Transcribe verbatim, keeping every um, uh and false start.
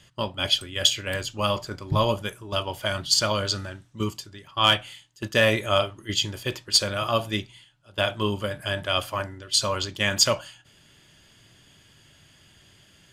well, actually yesterday as well, to the low of the level found sellers and then moved to the high today, uh, reaching the fifty percent of the of that move and, and uh, finding their sellers again. So